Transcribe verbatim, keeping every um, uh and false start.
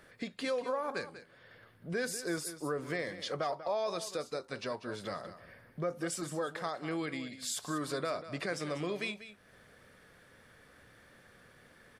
He killed Robin. This is revenge about all the stuff that the Joker's done. But this is where continuity screws it up. Because in the movie,